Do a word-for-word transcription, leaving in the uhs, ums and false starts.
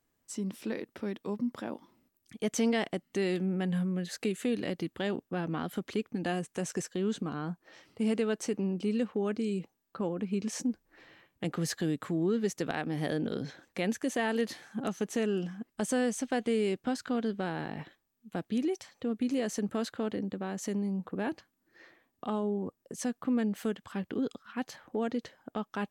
sin fløjt på et åbent brev? Jeg tænker, at øh, man har måske følt, at et brev var meget forpligtende, der, der skal skrives meget. Det her, det var til den lille, hurtige, korte hilsen. Man kunne skrive i kode, hvis det var, at man havde noget ganske særligt at fortælle. Og så, så var det, postkortet var, var billigt. Det var billigere at sende postkort, end det var at sende en kuvert. Og så kunne man få det bragt ud ret hurtigt og ret